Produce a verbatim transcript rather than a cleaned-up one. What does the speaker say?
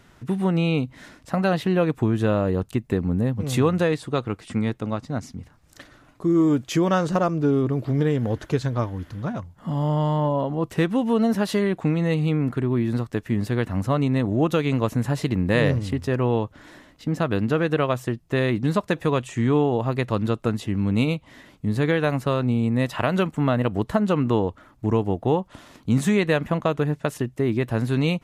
이 부분이 상당한 실력의 보유자였기 때문에 뭐 지원자의 수가 그렇게 중요했던 것 같지는 않습니다. 그 지원한 사람들은 국민의힘 어떻게 생각하고 있던가요? 어, 뭐 대부분은 사실 국민의힘 그리고 이준석 대표, 윤석열 당선인의 우호적인 것은 사실인데 음. 실제로 심사 면접에 들어갔을 때 이준석 대표가 주요하게 던졌던 질문이 윤석열 당선인의 잘한 점뿐만 아니라 못한 점도 물어보고 인수위에 대한 평가도 해봤을 때 이게 단순히